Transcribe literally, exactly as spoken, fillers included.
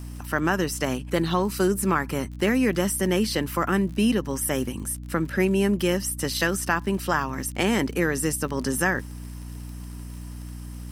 For Mother's Day, then Whole Foods Market. They're your destination for unbeatable savings, from premium gifts to show-stopping flowers and irresistible dessert.